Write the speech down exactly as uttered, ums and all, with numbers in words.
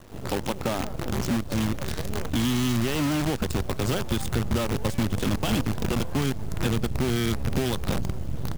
колпака изнутри. И я именно его хотел показать. То есть, когда вы посмотрите на памятник, это такой, это такой колокол.